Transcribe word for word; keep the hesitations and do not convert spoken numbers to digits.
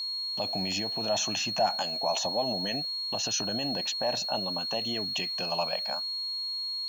La Comissió podrà sol·licitar en qualsevol moment l'assessorament d'experts en la matèria objecte de la beca.